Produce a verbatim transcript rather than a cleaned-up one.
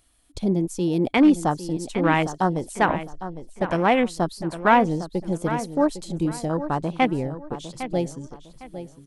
tendency in any substance to rise of itself, but the lighter substance rises because it is forced to do so by the heavier, which displaces it.